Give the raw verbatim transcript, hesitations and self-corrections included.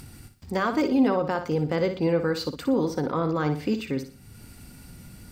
Now that you know about the embedded universal tools and online features,